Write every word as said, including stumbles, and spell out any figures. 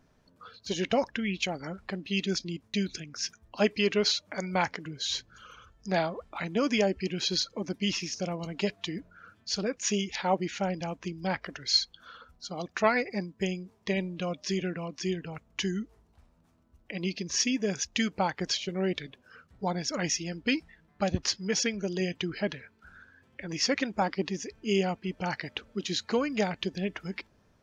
So to talk to each other, computers need two things, I P address and M A C address. Now, I know the I P addresses of the P Cs that I want to get to, so let's see how we find out the M A C address. So I'll try and ping ten dot zero dot zero dot two, and you can see there's two packets generated. One is I C M P, but it's missing the layer two header. And the second packet is A R P packet, which is going out to the network